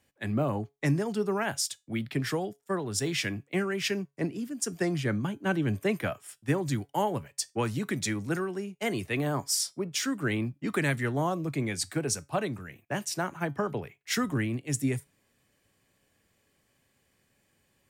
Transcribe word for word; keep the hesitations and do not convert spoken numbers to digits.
and mow, and they'll do the rest. Weed control, fertilization, aeration, and even some things you might not even think of. They'll do all of it, while you can do literally anything else. With TruGreen, you can have your lawn looking as good as a putting green. That's not hyperbole. TruGreen is the